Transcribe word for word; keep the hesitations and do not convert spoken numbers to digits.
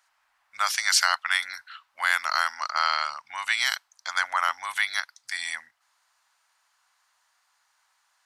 nothing is happening when I'm uh, moving it, and then when I'm moving the